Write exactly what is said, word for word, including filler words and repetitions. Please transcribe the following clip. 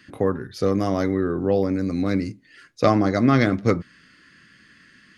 quarter. So not like we were rolling in the money. So I'm like, I'm not going to put